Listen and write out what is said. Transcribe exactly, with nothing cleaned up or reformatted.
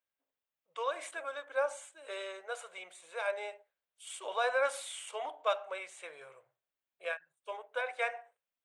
Dolayısıyla böyle biraz e, nasıl diyeyim size, hani olaylara somut bakmayı seviyorum. Yani somut derken